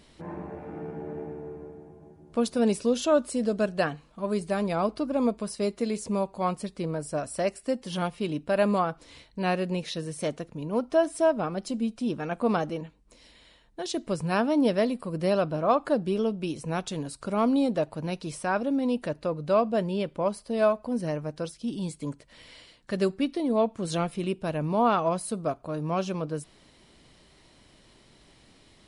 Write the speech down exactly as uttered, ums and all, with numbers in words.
Poštovani slušaoci, dobar dan. Ovo izdanje Autograma posvetili smo koncertima za sekstet Jean-Philippe Rameau. Narednih šezdesetak minuta sa vama će biti Ivana Komadina. Naše poznavanje velikog dela baroka bilo bi značajno skromnije da kod nekih savremenika tog doba nije postojao konzervatorski instinkt. Kada je u pitanju opus Jean-Philippe Rameau, osoba koju možemo da